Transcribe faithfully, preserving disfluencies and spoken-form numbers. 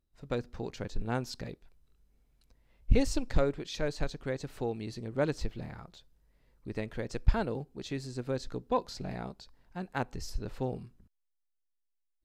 for both portrait and landscape. Here's some code which shows how to create a form using a relative layout. We then create a panel which uses a vertical box layout and add this to the form.